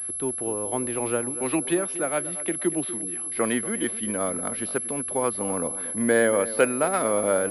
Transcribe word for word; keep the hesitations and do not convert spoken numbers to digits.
Photo pour rendre des gens jaloux. Pour Jean-Pierre, cela ravive quelques bons souvenirs. J'en ai vu des finales, hein. J'ai soixante-treize ans alors. Mais euh, celle-là, euh,